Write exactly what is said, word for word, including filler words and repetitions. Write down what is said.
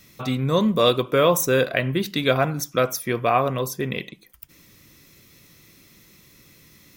Die Nürnberger Börse ein wichtiger Handelsplatz für Waren aus Venedig.